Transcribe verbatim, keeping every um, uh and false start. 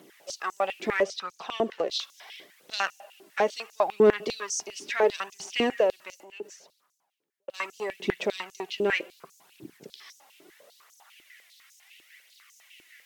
and what it tries to accomplish. But I think what we want to do is, is try to understand that a bit, and that's what I'm here to try and do tonight.